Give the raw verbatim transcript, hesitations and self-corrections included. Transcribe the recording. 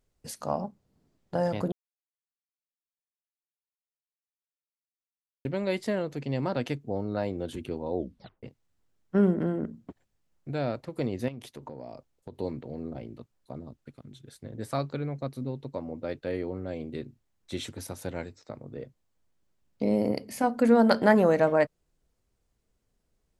ですか？大え、学に。自分がいちねんの時にはまだ結構オンラインの授業が多くて、うんうん。だから特に前期とかはほとんどオンラインだったかなって感じですね。で、サークルの活動とかも大体オンラインで自粛させられてたので、えーサークルはな何を選ばれた？